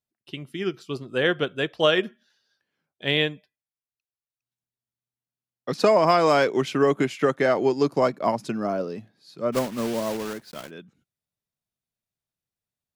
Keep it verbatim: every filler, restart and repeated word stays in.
King Felix wasn't there, but they played. And I saw a highlight where Soroka struck out what looked like Austin Riley. So I don't know why we're excited.